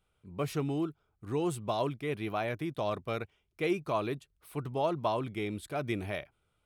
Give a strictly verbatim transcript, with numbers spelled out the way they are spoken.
بشمول روز باؤل کے روایتی طور پر کئی کالج فٹ بال باؤل گیمز کا دن ہے۔